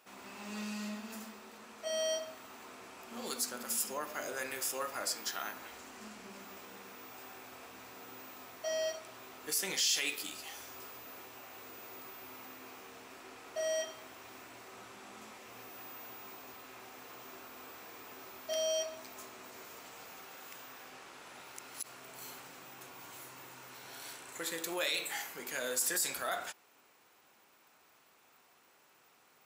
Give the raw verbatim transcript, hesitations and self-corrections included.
Oh, it's got the floor pa the new floor passing chime. This thing is shaky. Of course, you have to wait because ThyssenKrupp